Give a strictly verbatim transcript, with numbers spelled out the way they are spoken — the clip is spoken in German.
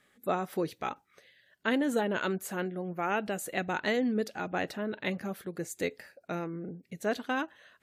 war furchtbar. Eine seiner Amtshandlungen war, dass er bei allen Mitarbeitern, Einkauf, Logistik ähm, et cetera